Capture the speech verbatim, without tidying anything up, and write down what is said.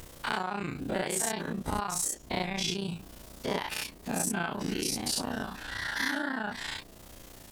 Um, but it's like boss energy deck. That's not what I'm using it for though.